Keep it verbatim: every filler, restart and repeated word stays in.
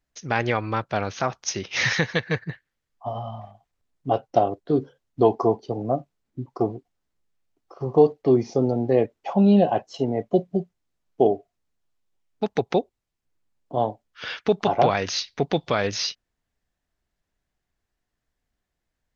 많이 엄마 아빠랑 싸웠지. 아, 맞다. 또, 너 그거 기억나? 그, 그것도 있었는데, 평일 아침에 뽀뽀뽀, 뽀뽀뽀? 어, 뽀뽀뽀 알아? 알지? 뽀뽀뽀 알지?